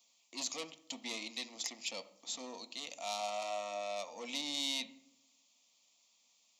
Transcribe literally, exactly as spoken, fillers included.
It's going to be an Indian Muslim shop. So okay, uh, only